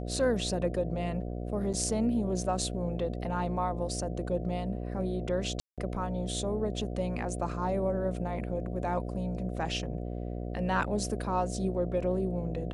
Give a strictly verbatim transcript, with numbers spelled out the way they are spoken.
Sir, said a good man, for his sin he was thus wounded, and I marvel, said the good man, how ye durst take upon you so rich a thing as the high order of knighthood without clean confession, and that was the cause ye were bitterly wounded.